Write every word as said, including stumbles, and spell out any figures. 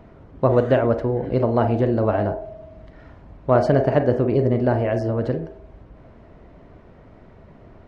وهو الدعوة إلى الله جل وعلا. وسنتحدث بإذن الله عز وجل